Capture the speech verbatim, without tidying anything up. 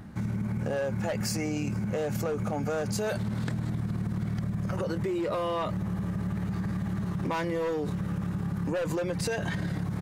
uh, Pexi airflow converter. I've got the B R manual rev limiter,